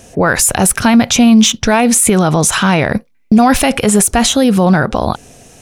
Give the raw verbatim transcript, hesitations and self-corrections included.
worse as climate change drives sea levels higher. Norfolk is especially vulnerable.